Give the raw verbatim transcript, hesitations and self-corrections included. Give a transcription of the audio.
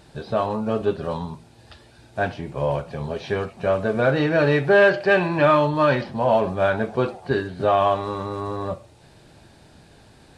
The sound of the drum. And she bought him a shirt of the very, very best, and now my small man put his on.